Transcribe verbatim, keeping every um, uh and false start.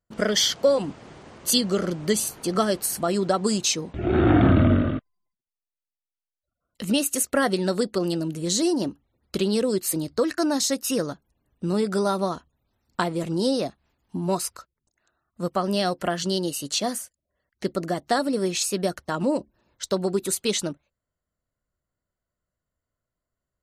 прыжком тигр достигает свою добычу. Вместе с правильно выполненным движением тренируется не только наше тело, но и голова, а вернее мозг. Выполняя упражнения сейчас, ты подготавливаешь себя к тому, чтобы быть успешным